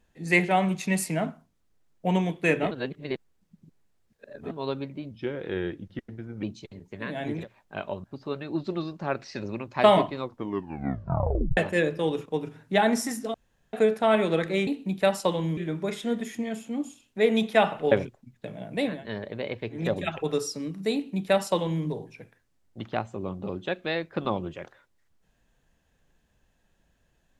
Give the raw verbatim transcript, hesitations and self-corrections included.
Zehra'nın içine sinen, onu mutlu eden. Ben olabildiğince e, ikimizin de içinden yani, e, bu soruyu uzun uzun tartışırız. Bunun felsefi tamam. noktaları. Evet evet olur olur. Yani siz tarih olarak evlilik nikah salonunun başına düşünüyorsunuz ve nikah olacak evet. muhtemelen değil mi? E, ve efektif nikah olacak. Odasında değil, nikah salonunda olacak. Nikah salonunda olacak ve kına olacak.